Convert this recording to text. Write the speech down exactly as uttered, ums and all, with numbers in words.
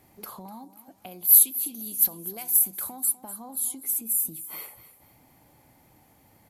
trempe, elle s'utilise en glacis transparents successifs.